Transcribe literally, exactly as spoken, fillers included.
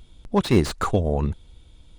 What is corn?